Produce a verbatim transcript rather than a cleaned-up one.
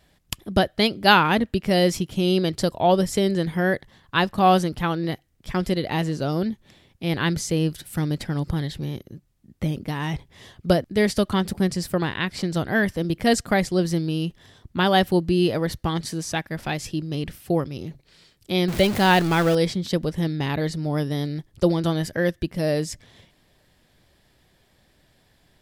But thank God, because he came and took all the sins and hurt I've caused and counted, counted it as his own. And I'm saved from eternal punishment. Thank God. But there's still consequences for my actions on earth. And because Christ lives in me, my life will be a response to the sacrifice he made for me. And thank God my relationship with him matters more than the ones on this earth, because